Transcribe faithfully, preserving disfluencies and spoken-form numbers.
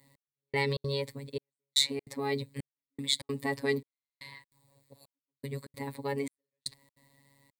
véleményét, vagy érzését, vagy nem is tudom, tehát, hogy tudjuk őt elfogadni.